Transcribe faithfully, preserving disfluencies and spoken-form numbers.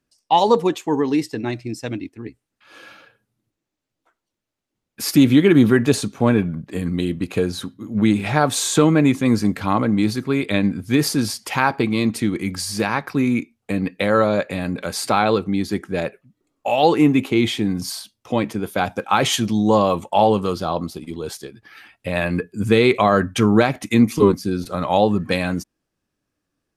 all of which were released in nineteen seventy-three. Steve, you're going to be very disappointed in me because we have so many things in common musically, and this is tapping into exactly an era and a style of music that all indications point to the fact that I should love all of those albums that you listed. And they are direct influences on all the bands